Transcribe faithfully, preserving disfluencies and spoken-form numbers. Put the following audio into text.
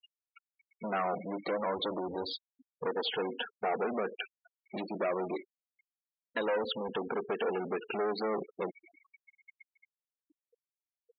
Now we can also do this with a straight barbell, but easy barbell allows me to grip it a little bit closer with